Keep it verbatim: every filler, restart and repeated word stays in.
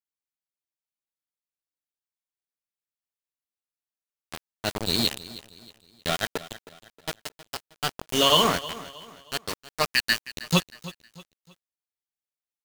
nghĩ vậy rồi lớn rồi thức